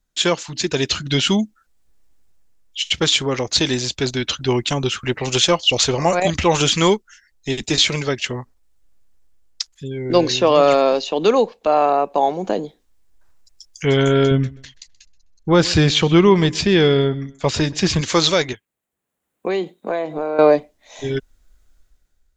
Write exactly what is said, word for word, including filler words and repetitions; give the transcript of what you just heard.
surf où tu sais, t'as les trucs dessous. Je sais pas si tu vois, genre, tu sais, les espèces de trucs de requins dessous les planches de surf. Genre, c'est vraiment Ouais. une planche de snow et t'es sur une vague, tu vois. Et, Donc euh, sur, non, du- euh, sur de l'eau, pas, pas en montagne. euh, ouais, c'est sur de l'eau, mais tu sais, euh, enfin, c'est, tu sais, c'est une fausse vague. Oui, ouais, ouais, ouais. Ouais.